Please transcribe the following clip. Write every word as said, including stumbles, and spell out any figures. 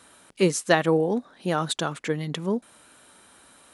"Is that all?" he asked after an interval.